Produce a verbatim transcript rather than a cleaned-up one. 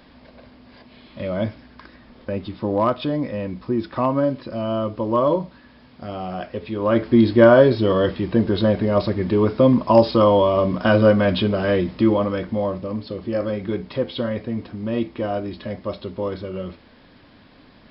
Anyway, thank you for watching, and please comment uh, below uh, if you like these guys or if you think there's anything else I could do with them. Also, um, as I mentioned, I do want to make more of them, so if you have any good tips or anything to make uh, these Tank Buster boys out of